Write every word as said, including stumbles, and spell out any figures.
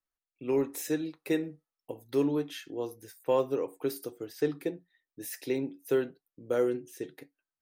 Lord Silken of Dulwich was the father of Christopher Silken, the acclaimed third Baron Silken.